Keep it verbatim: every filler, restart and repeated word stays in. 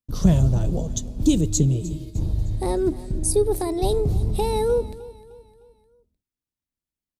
Crown I want. Give it to me. Um, Super Funling, help!